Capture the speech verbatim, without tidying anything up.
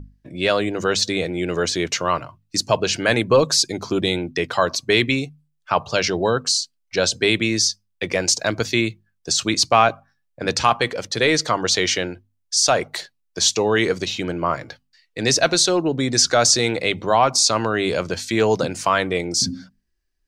Yale University and University of Toronto. He's published many books, including Descartes' Baby, How Pleasure Works, Just Babies, Against Empathy, The Sweet Spot, and the topic of today's conversation, Psych, the Story of the Human Mind. In this episode, we'll be discussing a broad summary of the field and findings